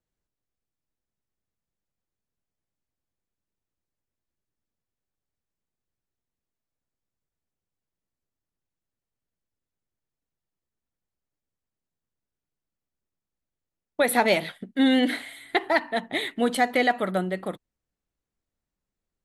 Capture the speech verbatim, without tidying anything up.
Pues a ver, mm, mucha tela por donde cortar.